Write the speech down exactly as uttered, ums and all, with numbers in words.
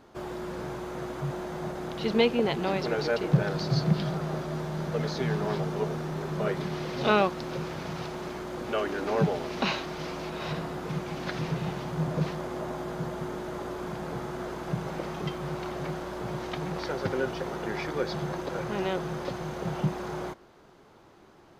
She's making that noise when I was at the dentist's. Let me see your normal. Over. Bite. Oh. No, your normal one. Sounds like a little chipmunk. Your shoelace. I know.